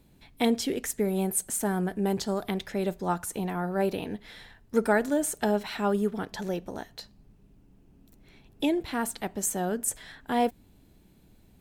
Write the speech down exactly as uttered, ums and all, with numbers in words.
and to experience some mental and creative blocks in our writing, regardless of how you want to label it. In past episodes, I've